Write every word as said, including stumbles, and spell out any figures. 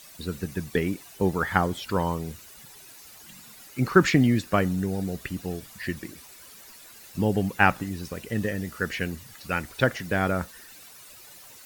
of the debate over how strong encryption used by normal people should be. Mobile app that uses like end-to-end encryption designed to protect your data.